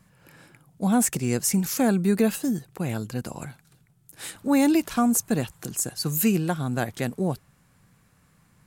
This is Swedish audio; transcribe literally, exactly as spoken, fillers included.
Och han skrev sin självbiografi på äldre dagar. Och enligt hans berättelse så ville han verkligen åt